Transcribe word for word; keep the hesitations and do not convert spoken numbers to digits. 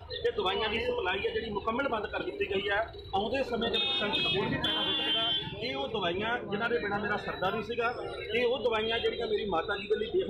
ਤੇ ਦਵਾਈਆਂ ਦੀ ਸਪਲਾਈ ਹੈ ਜਿਹੜੀ ਮੁਕੰਮਲ ਬੰਦ ਕਰ ਦਿੱਤੀ ਗਈ ਹੈ। ਆਉਂਦੇ ਸਮੇਂ ਦੇ ਵਿੱਚ ਸੰਕਟ ਹੋਰ ਵੀ ਪੈਦਾ ਹੋ ਸਕਦਾ। ਇਹ ਉਹ ਦਵਾਈਆਂ ਜਿਨ੍ਹਾਂ ਦੇ ਬਿਨਾਂ ਮੇਰਾ ਸਰਦਾ ਨਹੀਂ ਸੀਗਾ, ਇਹ ਉਹ ਦਵਾਈਆਂ ਜਿਹੜੀਆਂ ਮੇਰੀ ਮਾਤਾ ਜੀ ਦੇ ਲਈ